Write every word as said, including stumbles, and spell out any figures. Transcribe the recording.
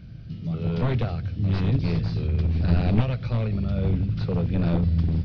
Uh, very dark. Yes. Yes. Uh, uh, not a Kylie Minogue sort of, you know,